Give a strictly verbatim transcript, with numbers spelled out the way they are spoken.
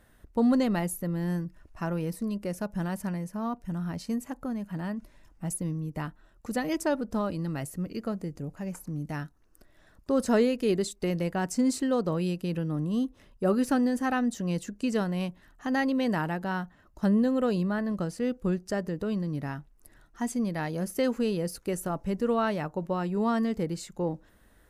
본문의 말씀은 바로 예수님께서 변화산에서 변화하신 사건에 관한 말씀입니다. 구 장 일 절부터 있는 말씀을 읽어드리도록 하겠습니다. 또 저희에게 이르시되 내가 진실로 너희에게 이르노니 여기 섰는 사람 중에 죽기 전에 하나님의 나라가 권능으로 임하는 것을 볼 자들도 있느니라 하시니라. 엿새 후에 예수께서 베드로와 야고보와 요한을 데리시고